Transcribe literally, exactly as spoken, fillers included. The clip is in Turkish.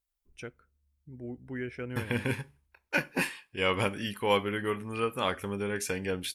Çak. Bu, bu yaşanıyor yani. Ya ben ilk o haberi gördüğümde zaten aklıma direkt sen gelmiştin.